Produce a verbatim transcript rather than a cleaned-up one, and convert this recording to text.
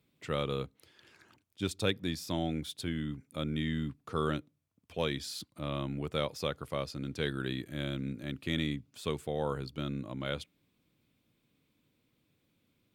try to just take these songs to a new current place um, without sacrificing integrity. And, and Kenny so far has been a master